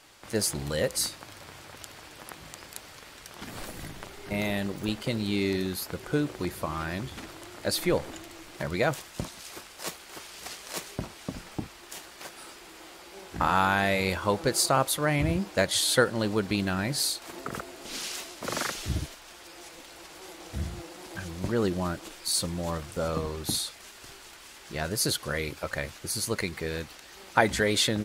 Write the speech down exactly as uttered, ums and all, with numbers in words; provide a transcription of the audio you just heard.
this lit. And we can use the poop we find as fuel. There we go. I hope it stops raining. That certainly would be nice. I really want some more of those. Yeah, this is great. Okay, this is looking good. Hydration